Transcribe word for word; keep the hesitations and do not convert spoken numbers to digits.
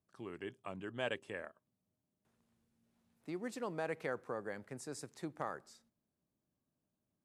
included under Medicare. The original Medicare program consists of two parts.